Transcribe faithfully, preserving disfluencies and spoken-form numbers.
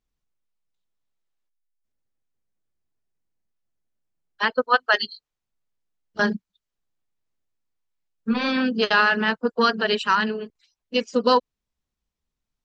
मैं तो बहुत परेशान। हम्म यार मैं खुद बहुत परेशान हूँ कि सुबह